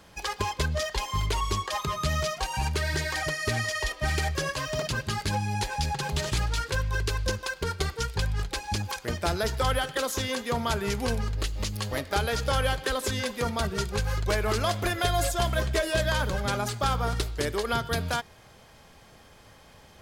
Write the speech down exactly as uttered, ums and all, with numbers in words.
Cuenta la historia que los indios Malibú, cuenta la historia que los indios Malibú fueron los primeros hombres que llegaron a las pavas, pero una cuenta